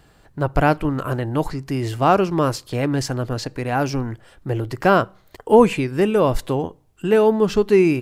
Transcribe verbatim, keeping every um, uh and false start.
να πράττουν ανενόχλητοι εις βάρος μας και έμεσα να μας επηρεάζουν μελλοντικά? Όχι, δεν λέω αυτό. Λέω όμως ότι